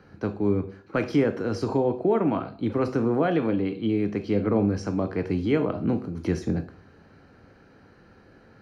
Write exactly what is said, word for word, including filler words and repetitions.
такой пакет сухого корма и просто вываливали, и такие огромная собака это ела, ну, как в детстве так.